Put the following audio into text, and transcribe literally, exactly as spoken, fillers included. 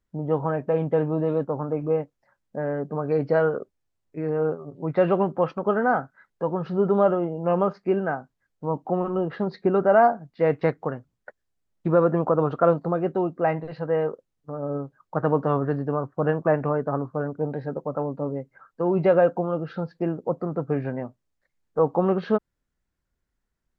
তুমি যখন একটা ইন্টারভিউ দেবে তখন দেখবে আহ, তোমাকে এইচআর ওইচআর যখন প্রশ্ন করে না, তখন শুধু তোমার ওই নর্মাল স্কিল না, তোমার কমিউনিকেশন স্কিলও তারা চেক করে, কিভাবে তুমি কথা বলছো। কারণ তোমাকে তো ওই ক্লায়েন্টের সাথে আহ, কথা বলতে হবে। যদি তোমার ফরেন ক্লায়েন্ট হয় তাহলে ফরেন ক্লায়েন্টের সাথে কথা বলতে হবে। তো ওই জায়গায় কমিউনিকেশন স্কিল অত্যন্ত প্রয়োজনীয়। তো কমিউনিকেশন